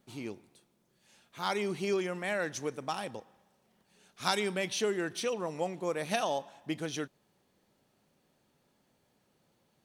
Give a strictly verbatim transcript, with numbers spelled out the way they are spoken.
healed. How do you heal your marriage with the Bible? How do you make sure your children won't go to hell because you're